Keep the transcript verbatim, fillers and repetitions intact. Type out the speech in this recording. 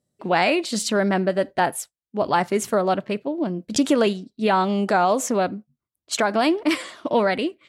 way, just to remember that that's what life is for a lot of people, and particularly young girls who are struggling already.